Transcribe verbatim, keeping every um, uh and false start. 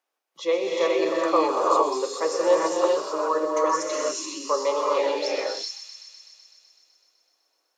J W Combs was the president of the Board of Trustees for many years.